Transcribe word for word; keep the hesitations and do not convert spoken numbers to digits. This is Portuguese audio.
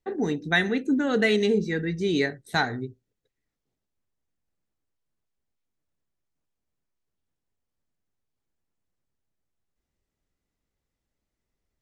É muito, vai muito do- da energia do dia, sabe?